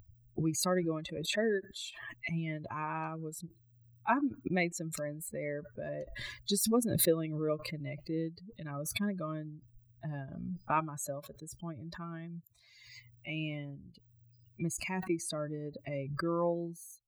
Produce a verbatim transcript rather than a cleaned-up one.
we started going to a church, and I was, I made some friends there, but just wasn't feeling real connected. And I was kind of going um, by myself at this point in time. And Miss Kathy started a girls'